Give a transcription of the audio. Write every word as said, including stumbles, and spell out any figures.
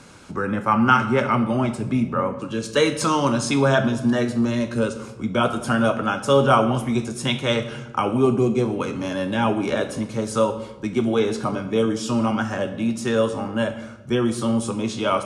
Bro, and if I'm not yet, I'm going to be, bro. So just stay tuned and see what happens next, man, because we about to turn up. And I told y'all once we get to ten K, I will do a giveaway, man. And now we at ten K, so the giveaway is coming very soon. I'm gonna have details on that very soon, so make sure y'all